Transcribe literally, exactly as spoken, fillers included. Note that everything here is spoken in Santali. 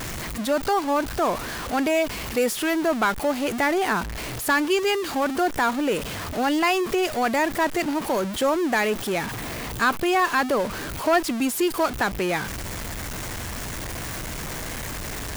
ᱡᱚᱛᱚ ᱦᱚᱲ ᱛᱚ ᱚᱸᱰᱮ ᱨᱮᱥᱴᱩᱨᱮᱱᱴ ᱫᱚ ᱵᱟᱠᱚ ᱦᱮᱡ ᱫᱟᱲᱮᱭᱟᱜᱼᱟ, ᱥᱟᱺᱜᱤᱧ ᱨᱮᱱ ᱦᱚᱲ ᱫᱚ ᱛᱟᱦᱚᱞᱮ ᱚᱱᱞᱟᱭᱤᱱ ᱛᱮ ᱚᱨᱰᱟᱨ ᱠᱟᱛᱮᱫ ᱦᱚᱸᱠᱚ ᱡᱚᱢ ᱫᱟᱲᱮ ᱠᱮᱭᱟ᱾ ᱟᱯᱮᱭᱟᱜ ᱟᱫᱚ ᱠᱷᱚᱡ ᱵᱤᱥᱤ ᱠᱚᱜ ᱛᱟᱯᱮᱭᱟ᱾